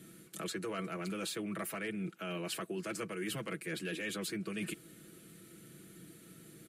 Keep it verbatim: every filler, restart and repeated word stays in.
el Cinto, a banda de ser un referent a les facultats de periodisme, perquè es llegeix el Cinto Niqui